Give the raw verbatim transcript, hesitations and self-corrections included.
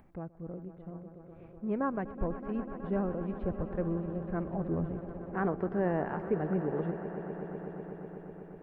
tlaku rodičov. Nemá mať pocit, že ho rodičia potrebujú niekam odložiť. Áno, toto je asi veľmi dôležité.